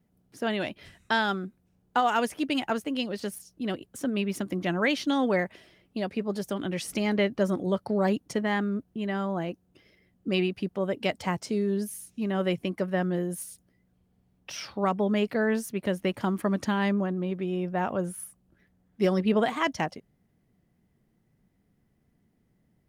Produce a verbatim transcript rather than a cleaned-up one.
So anyway, um, oh, I was keeping, I was thinking it was just, you know, some, maybe something generational where, you know, people just don't understand it. It doesn't look right to them, you know, like maybe people that get tattoos, you know, they think of them as troublemakers because they come from a time when maybe that was the only people that had tattoos.